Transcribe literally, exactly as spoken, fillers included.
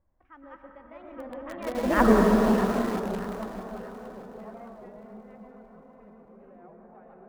ทำเลยกูจะได้เงินเดือนแล้วเนี่ย